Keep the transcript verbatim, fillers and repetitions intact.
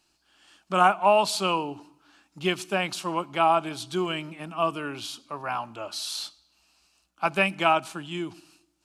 But I also give thanks for what God is doing in others around us. I thank God for you.